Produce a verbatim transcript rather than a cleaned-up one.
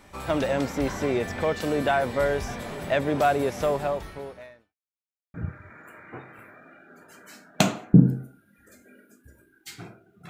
Come to M C C. It's culturally diverse. Everybody is so helpful.